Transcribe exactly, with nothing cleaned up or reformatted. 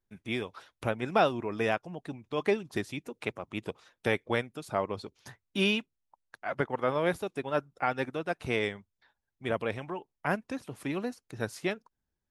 Sentido. Para mí el maduro le da como que un toque dulcecito que papito, te cuento sabroso. Y ah, recordando esto, tengo una anécdota que, mira, por ejemplo, antes los frijoles que se hacían